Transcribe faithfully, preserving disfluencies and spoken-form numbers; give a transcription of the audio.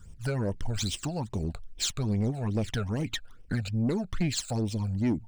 There are parcels full of gold, spilling over left and right, and no piece falls on you.